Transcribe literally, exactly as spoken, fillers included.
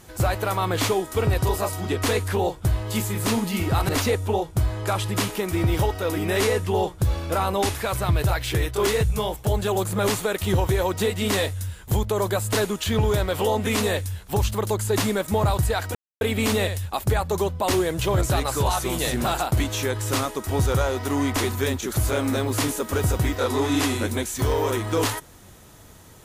Zajtra máme show v Brne, to zas bude peklo. Tisíc ľudí a ne teplo. Každý víkend iný hotel, iné jedlo. Ráno odchádzame, takže je to jedno. V pondelok sme u Zverkyho v jeho dedine. V útorok a stredu chillujeme v Londýne. Vo štvrtok sedíme v Moravciach pri víne. A v piatok odpalujem jointa na Slavíne. Si mať piči, ak sa na to pozerajú druhý. Keď viem čo chcem, nemusím sa predsa pýtať ľudí. Tak nech si hovorí kto